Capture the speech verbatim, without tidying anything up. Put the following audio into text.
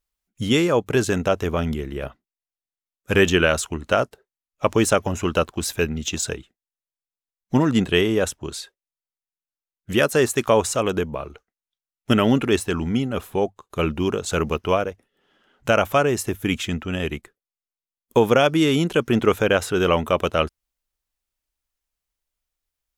Ei au prezentat Evanghelia. Regele a ascultat, apoi s-a consultat cu sfetnicii săi. Unul dintre ei a spus: viața este ca o sală de bal. Înăuntru este lumină, foc, căldură, sărbătoare, dar afară este fric și întuneric. O vrabie intră printr-o fereastră de la un capăt al